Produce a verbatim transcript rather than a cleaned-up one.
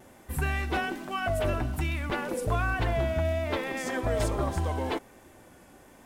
Say that once the tear has fallen. Serious or